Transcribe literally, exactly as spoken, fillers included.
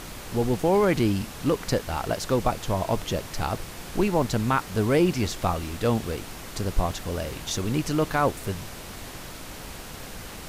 Well, we've already looked at that. Let's go back to our Object tab. We want to map the radius value, don't we, to the particle age. So we need to look out for